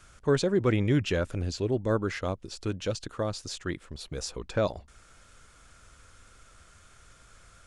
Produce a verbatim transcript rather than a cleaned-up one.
Of course, everybody knew Jeff and his little barber shop that stood just across the street from Smith's Hotel.